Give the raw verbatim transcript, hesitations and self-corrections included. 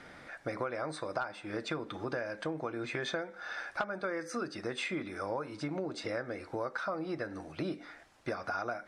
美国两所大学就读的中国留学生，他们对自己的去留以及目前美国抗疫的努力表达了